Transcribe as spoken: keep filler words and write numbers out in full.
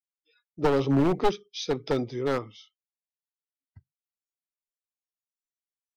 de les Moluques septentrionals.